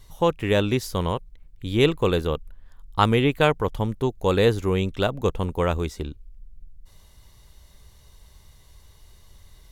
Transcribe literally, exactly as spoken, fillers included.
শ তিয়াল্লিশ চনত য়েল কলেজত আমেৰিকাৰ প্ৰথমটো কলেজ ৰোয়িং ক্লাব গঠন কৰা হৈছিল।